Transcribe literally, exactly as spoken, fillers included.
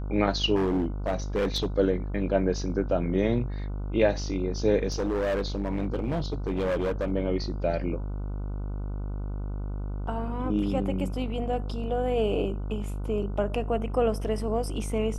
un azul pastel súper incandescente también. Y así, ese, ese lugar es sumamente hermoso, te llevaría también a visitarlo. Ah, fíjate que Y estoy viendo aquí lo de este el parque acuático Los Tres Ojos y se ve